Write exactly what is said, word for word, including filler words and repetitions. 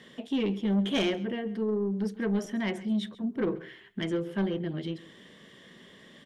que, que não quebra do- dos promocionais que a gente comprou. Mas eu falei, não, a gente